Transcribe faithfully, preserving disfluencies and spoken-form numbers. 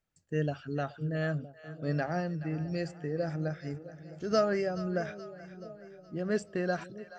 تلحلحناه من عند المستلحلحي تقدر يا ملح يا مستلح